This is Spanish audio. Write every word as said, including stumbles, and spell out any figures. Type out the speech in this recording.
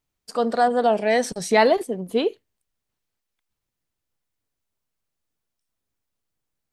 contras de las redes sociales en sí.